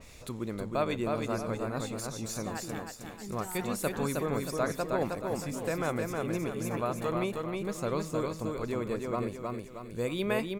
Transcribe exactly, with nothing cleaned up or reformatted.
Tu budeme baviť na základe našich skúseností. No a keďže sa pohybujeme v startupovom ekosystéme a medzi inými inovátormi, sme sa rozhodli o tom podeliť aj s vami. Veríme,